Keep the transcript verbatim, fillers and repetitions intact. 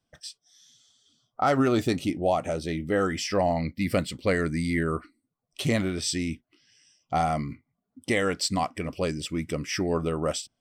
I really think he, Watt has a very strong Defensive Player of the Year candidacy. Um, Garrett's not going to play this week. I'm sure they're resting